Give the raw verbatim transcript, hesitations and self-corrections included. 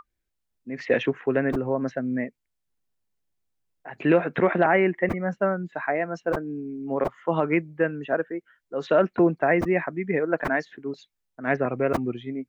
نفسي اشوف فلان اللي هو مثلا مات. هتروح تروح لعيل تاني مثلا في حياة مثلا مرفهة جدا مش عارف ايه، لو سألته انت عايز ايه يا حبيبي هيقول لك انا عايز فلوس، انا عايز عربية لامبورجيني،